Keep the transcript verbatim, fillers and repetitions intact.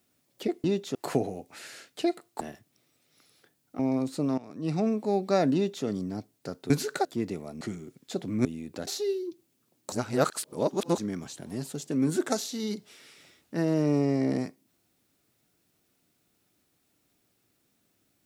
結構結構ね、あのその日本語が流暢になったと難しいだけではなく、ちょっと無理だし早く始めましたね。そして難しい、えー